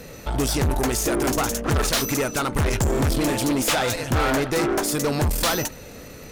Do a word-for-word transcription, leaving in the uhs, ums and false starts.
Doze anos comecei a trampar, eu achava que queria estar na praia, umas minas de mini saia. Não é minha ideia, você deu uma falha.